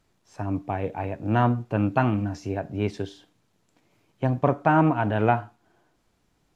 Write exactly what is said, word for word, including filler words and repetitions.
sampai ayat enam tentang nasihat Yesus. Yang pertama adalah